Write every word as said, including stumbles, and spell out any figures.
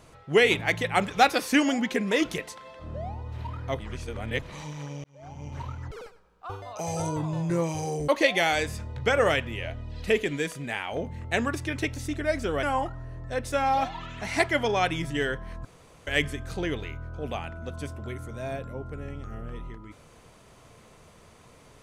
Wait, I can't. I'm, that's assuming we can make it. Okay, this is on Nick. Oh no. Okay, guys, better idea. Taking this now, and we're just gonna take the secret exit right now. That's uh, a heck of a lot easier. Exit clearly. Hold on. Let's just wait for that opening. All right, here we go.